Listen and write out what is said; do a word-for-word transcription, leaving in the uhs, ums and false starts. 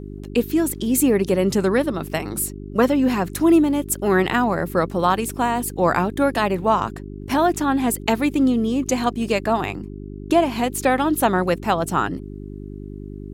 It feels easier to get into the rhythm of things. Whether you have twenty minutes or an hour for a Pilates class or outdoor guided walk, Peloton has everything you need to help you get going. Get a head start on summer with Peloton